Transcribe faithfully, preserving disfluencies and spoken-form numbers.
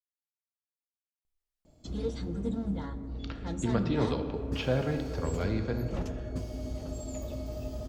Il mattino dopo, Cherry trova Haven